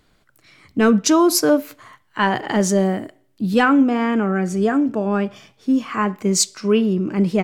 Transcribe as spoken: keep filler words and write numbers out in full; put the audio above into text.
Now, Joseph, uh, as a young man or as a young boy, he had this dream and he